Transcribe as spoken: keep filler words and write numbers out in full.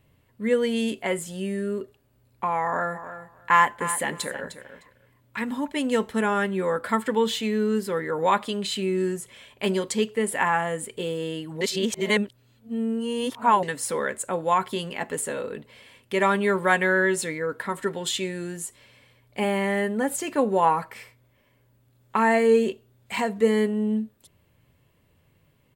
really as you are at the center. I'm hoping you'll put on your comfortable shoes or your walking shoes, and you'll take this as a of sorts, a walking episode. Get on your runners or your comfortable shoes, and let's take a walk. I have been